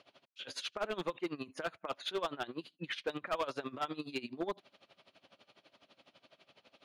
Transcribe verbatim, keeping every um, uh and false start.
"Przez szparę w okiennicach patrzyła na nich i szczękała zębami jej młodsza